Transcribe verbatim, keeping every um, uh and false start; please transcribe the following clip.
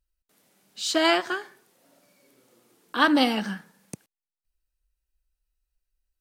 Cher, amer.